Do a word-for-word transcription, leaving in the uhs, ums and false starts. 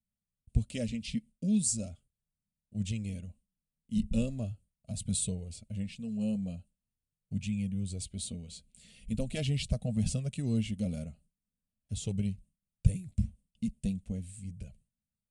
Porque a gente usa o dinheiro e ama as pessoas. A gente não ama o dinheiro e usa as pessoas. Então o que a gente está conversando aqui hoje, galera, é sobre tempo. E tempo é vida.